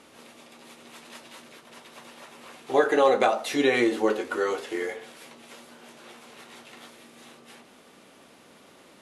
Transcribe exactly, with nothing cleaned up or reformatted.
Working on about two days worth of growth here.